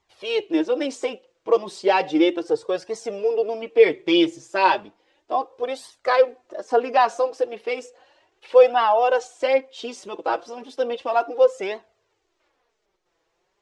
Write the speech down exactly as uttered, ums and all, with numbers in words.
fitness, eu nem sei pronunciar direito essas coisas, que esse mundo não me pertence, sabe? Então, por isso, Caio, essa ligação que você me fez foi na hora certíssima, que eu estava precisando justamente falar com você.